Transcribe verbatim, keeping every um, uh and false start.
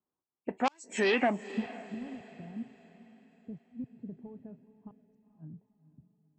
The price of food on to the port of